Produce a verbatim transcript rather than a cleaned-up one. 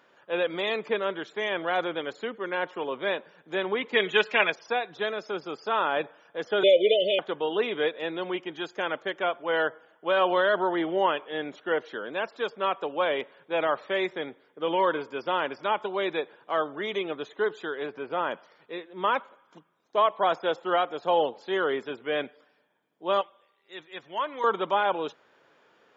that man can understand rather than a supernatural event, then we can just kind of set Genesis aside so that we don't have to believe it, and then we can just kind of pick up where, well, wherever we want in Scripture. And that's just not the way that our faith in the Lord is designed. It's not the way that our reading of the Scripture is designed. It, my thought process throughout this whole series has been, well, if, if one word of the Bible is